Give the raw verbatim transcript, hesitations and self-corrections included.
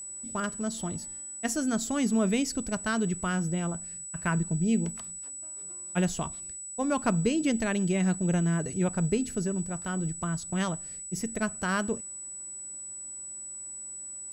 quatro nações. Essas nações, uma vez que o tratado de paz dela acabe comigo, olha só, como eu acabei de entrar em guerra com Granada e eu acabei de fazer um tratado de paz com ela, esse tratado